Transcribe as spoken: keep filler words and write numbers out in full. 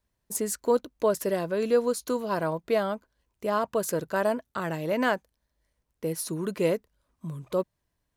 फ्रांसिस्कोंत पसऱ्यावयल्यो वस्तू वारावप्यांक त्या पसरकारान आडायले नात ते सूड घेत म्हूण तो